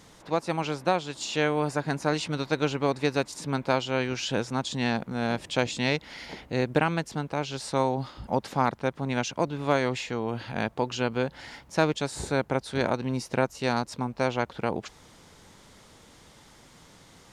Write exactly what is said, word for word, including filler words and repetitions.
Sytuacja może zdarzyć się. Zachęcaliśmy do tego, żeby odwiedzać cmentarze już znacznie wcześniej. Bramy cmentarzy są otwarte, ponieważ odbywają się pogrzeby. Cały czas pracuje administracja cmentarza, która